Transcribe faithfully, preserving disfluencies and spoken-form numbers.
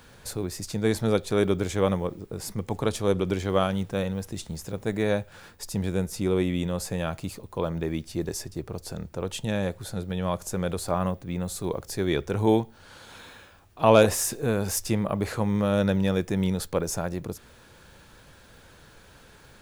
Souvisí s tím, že jsme začali dodržovat, nebo jsme pokračovali v dodržování té investiční strategie s tím, že ten cílový výnos je nějakých kolem devět až deset procent ročně. Jak už jsem zmiňoval, chceme dosáhnout výnosu akciového trhu, ale s, s tím, abychom neměli ty minus padesát procent.